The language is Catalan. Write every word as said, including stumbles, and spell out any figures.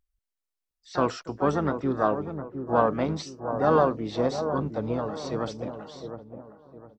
Se'l suposa natiu d'Albi, o almenys de l'Albigès on tenia les seves terres.